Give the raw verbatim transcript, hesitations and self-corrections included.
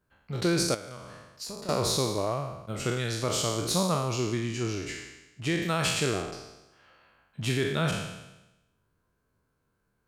No to jest tak, no, co ta osoba, na przykład nie z Warszawy, co ona może wiedzieć o życiu? dziewiętnaście lat. dziewiętnaście